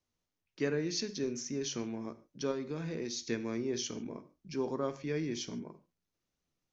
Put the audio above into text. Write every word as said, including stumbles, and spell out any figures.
گرایش جنسی شما، جایگاه اجتماعی شما، جغرافیای شما